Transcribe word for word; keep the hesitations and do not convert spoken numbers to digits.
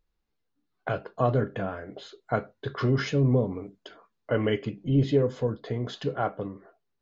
At other times, at the crucial moment, I make it easier for things to happen.